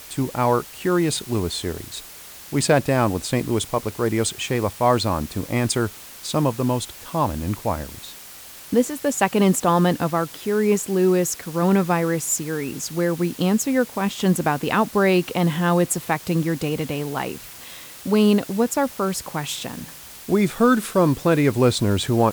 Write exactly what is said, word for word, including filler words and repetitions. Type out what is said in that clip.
to our Curious Louis series. We sat down with Saint Louis Public Radio's Shayla Farzan to answer some of the most common inquiries. This is the second installment of our Curious Louis coronavirus series, where we answer your questions about the outbreak and how it's affecting your day-to-day life. Wayne, what's our first question? We've heard from plenty of listeners who want